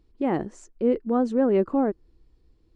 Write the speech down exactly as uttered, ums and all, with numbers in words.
Yes, it was really a court.